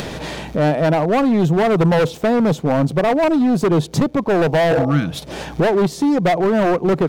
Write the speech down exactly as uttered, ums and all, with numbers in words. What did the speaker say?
And, and I want to use one of the most famous ones, but I want to use it as typical of all the rest. What we see about, we're going to look at